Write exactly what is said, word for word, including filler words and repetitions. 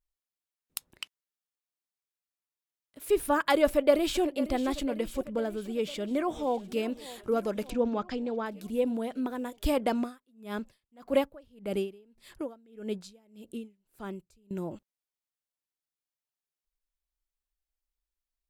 FIFA ario Federation International de Football Association ni ruhonge rwathondekirwo mwaka-ini wa ngiri ĩmwe magana kenda ma inya na kuria kwa ihinda riri rugamirwo ni Gianni Infantino.